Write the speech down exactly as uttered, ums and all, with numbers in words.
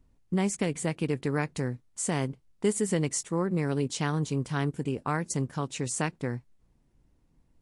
NYSCA Executive Director, said, "This is an extraordinarily challenging time for the arts and culture sector.